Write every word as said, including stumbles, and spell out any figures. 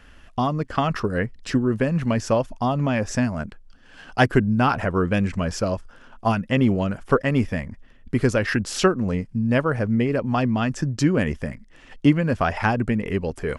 On the contrary, to revenge myself on my assailant. I could not have revenged myself on anyone for anything, because I should certainly never have made up my mind to do anything, even if I had been able to.